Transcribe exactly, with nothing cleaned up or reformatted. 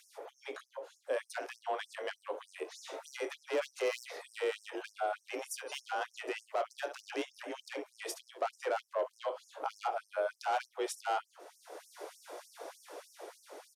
cantagione chiamiamolo così, che perché all'inizio di anche dei fabricanti di io tengo questo che basterà proprio a dare questa